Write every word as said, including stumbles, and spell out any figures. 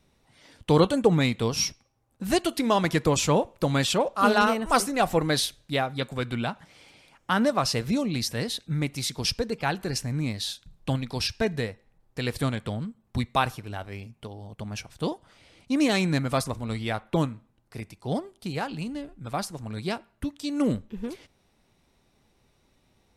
Το Rotten Tomatoes δεν το τιμάμε και τόσο το μέσο, mm, αλλά yeah, μας δίνει αφορμές για, για κουβεντούλα. Ανέβασε δύο λίστες με τις είκοσι πέντε καλύτερες ταινίες των είκοσι πέντε τελευταίων ετών, που υπάρχει δηλαδή το, το μέσο αυτό. Η μία είναι με βάση τη βαθμολογία των κριτικών και η άλλη είναι με βάση τη βαθμολογία του κοινού. Mm-hmm.